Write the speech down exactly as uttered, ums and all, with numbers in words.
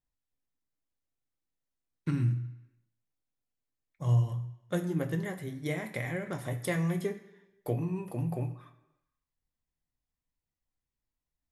Ừ. Ờ. Ơ, nhưng mà tính ra thì giá cả rất là phải chăng ấy chứ. Cũng cũng cũng